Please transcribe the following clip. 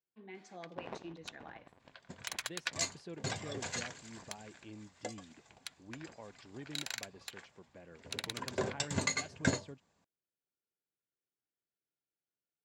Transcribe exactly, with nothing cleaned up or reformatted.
Mental, the way it changes your life. This episode of the show is brought to you by Indeed. We are driven by the search for better. When it comes to hiring, the best way to search